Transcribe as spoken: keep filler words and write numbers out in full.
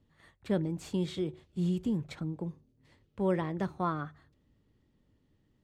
这门亲事一定成功，不然的话，